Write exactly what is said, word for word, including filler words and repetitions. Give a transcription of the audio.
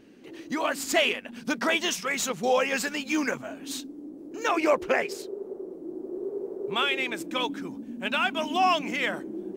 You are Saiyan, the greatest race of warriors in the universe. Know your place! My name is Goku, and I belong here!